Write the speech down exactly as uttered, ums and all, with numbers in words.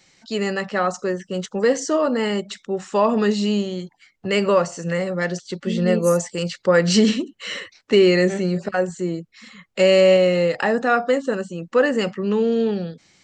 aqui, né, naquelas coisas que a gente conversou, né? Tipo, formas de negócios, né? Vários tipos de Isso. negócio que a gente pode ter, assim, Uhum. fazer. É, aí eu tava pensando assim, por exemplo, num